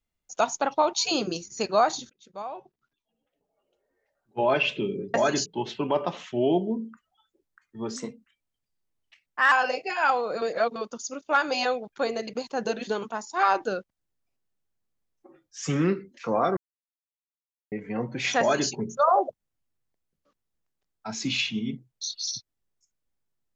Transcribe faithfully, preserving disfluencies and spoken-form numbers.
Você torce para qual time? Você gosta de futebol? Gosto. Olha, Assiste. torço pro Botafogo. E você? Ah, legal. Eu, eu, eu torço pro Flamengo. Foi na Libertadores do ano passado? Sim, claro. Evento Você assistiu histórico. o jogo? Assisti.